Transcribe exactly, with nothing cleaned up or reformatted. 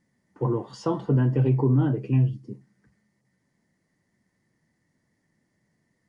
pour leur centre d'intérêt commun avec l'invité.